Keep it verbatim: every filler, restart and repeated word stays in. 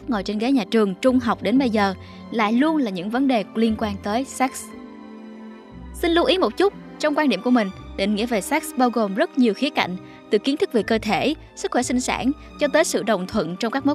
ngồi trên ghế nhà trường trung học đến bây giờ lại luôn là những vấn đề liên quan tới sex. Xin lưu ý một chút, trong quan điểm của mình, định nghĩa về sex bao gồm rất nhiều khía cạnh, từ kiến thức về cơ thể, sức khỏe sinh sản cho tới sự đồng thuận trong các mối